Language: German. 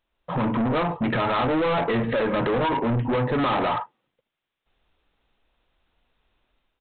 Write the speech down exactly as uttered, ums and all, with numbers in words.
Honduras, Nicaragua, El Salvador und Guatemala.